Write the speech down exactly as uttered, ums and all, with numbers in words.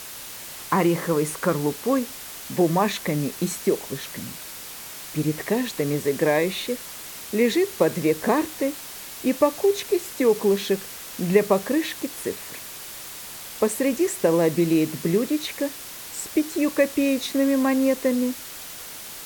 ореховой скорлупой, бумажками и стеклышками. Перед каждым из играющих лежит по две карты и по кучке стеклышек для покрышки цифр. Посреди стола белеет блюдечко с пятью копеечными монетами.